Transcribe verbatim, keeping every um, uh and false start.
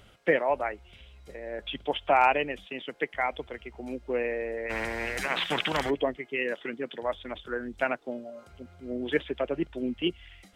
però dai, eh, ci può stare, nel senso è peccato perché comunque eh, la sfortuna ha voluto anche che la Fiorentina trovasse una Salernitana con, con così assettata di punti,